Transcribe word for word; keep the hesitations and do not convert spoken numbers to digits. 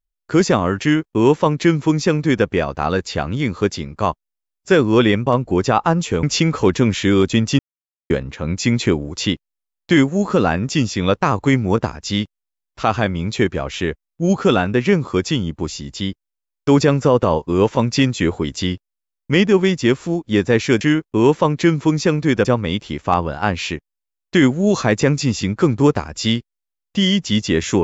可想而知，俄方针锋相对地表达了强硬和警告。在俄联邦国家安全亲口证实，俄军进远程精确武器对乌克兰进行了大规模打击。他还明确表示，乌克兰的任何进一步袭击都将遭到俄方坚决回击。梅德韦杰夫也在涉知俄方针锋相对地向媒体发文暗示，对乌还将进行更多打击。第一集结束。